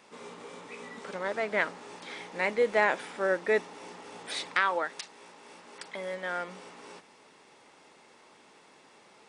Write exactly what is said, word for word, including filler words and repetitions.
Put them right back down. And I did that for a good hour. And um,